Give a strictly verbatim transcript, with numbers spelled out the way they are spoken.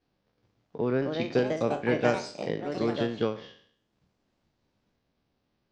Oran chicken, paprika, and Rogan Josh.